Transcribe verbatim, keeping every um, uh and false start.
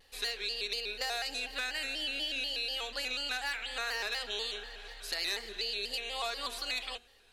سبيل الله فلن يضل أعمالهم سيهديهم ويصلح